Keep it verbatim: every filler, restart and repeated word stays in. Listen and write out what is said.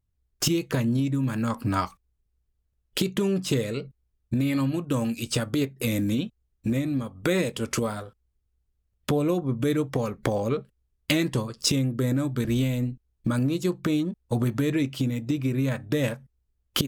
tye ka nyido manok nok. Ki tungcel, nino mudong i cabit eni nen maber tutwal. Polo bebedo pol pol, ento ceng bene obedo ryeny, ma ng'ico piny obedo i kine digri adek ki